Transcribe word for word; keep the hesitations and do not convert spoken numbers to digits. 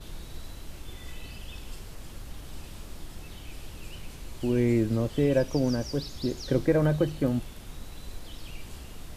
Pues no sé, era como una cuestión, creo que era una cuestión